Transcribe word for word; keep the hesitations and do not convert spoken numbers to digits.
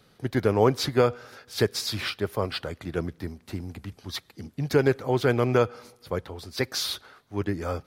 Mitte der neunziger setzt sich Stefan Steigleder mit dem Themengebiet Musik im Internet auseinander. zweitausendsechs wurde er